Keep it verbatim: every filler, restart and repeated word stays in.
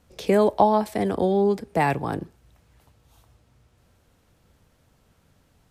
Kill off an old bad one.